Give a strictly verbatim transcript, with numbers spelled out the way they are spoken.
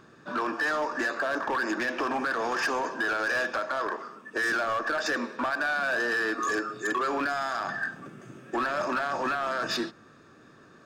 Don Teo, de acá el corregimiento número ocho de la vereda del Tatabro. Eh, la otra semana eh, eh, tuve una, una, una, una